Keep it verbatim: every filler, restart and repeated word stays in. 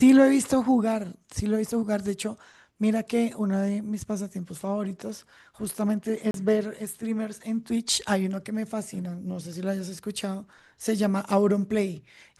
Sí lo he visto jugar, sí lo he visto jugar. De hecho, mira que uno de mis pasatiempos favoritos justamente es ver streamers en Twitch. Hay uno que me fascina, no sé si lo hayas escuchado, se llama Auronplay